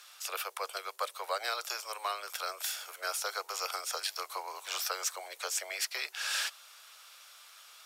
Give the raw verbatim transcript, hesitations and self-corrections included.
strefę płatnego parkowania, ale to jest normalny trend w miastach, aby zachęcać do korzystania z komunikacji miejskiej.